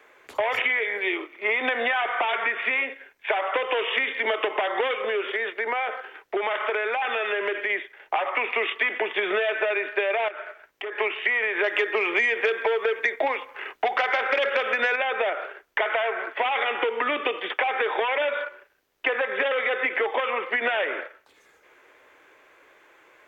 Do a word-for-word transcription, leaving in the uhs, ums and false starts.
Όχι, είναι μια απάντηση σε αυτό το σύστημα, το παγκόσμιο σύστημα που μας τρελάνανε με τις, αυτούς τους τύπους της Νέας Αριστεράς και τους ΣΥΡΙΖΑ και τους διεθνικούς που καταστρέψαν την Ελλάδα, καταφάγαν τον πλούτο της κάθε χώρας και δεν ξέρω γιατί και ο κόσμος πεινάει.